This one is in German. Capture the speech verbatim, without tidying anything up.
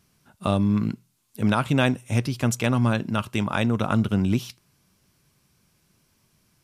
Ähm, im Nachhinein hätte ich ganz gerne noch mal nach dem einen oder anderen Licht